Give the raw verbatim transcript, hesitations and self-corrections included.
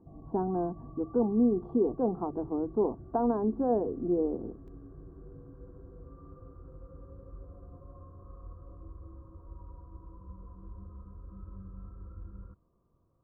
商呢有更密切、更好的合作。当然，这也